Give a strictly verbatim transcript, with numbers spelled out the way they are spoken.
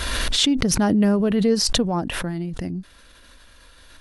She does not know what it is to want for anything.